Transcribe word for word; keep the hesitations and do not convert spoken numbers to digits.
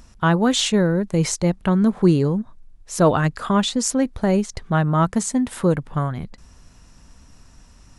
I was sure they stepped on the wheel, so I cautiously placed my moccasined foot upon it.